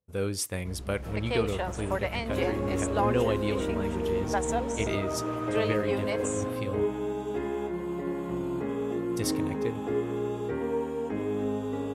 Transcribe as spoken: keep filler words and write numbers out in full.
those things, but when you go to a completely different country, you have no idea what the language is. Vessels, it is very units. difficult to feel disconnected.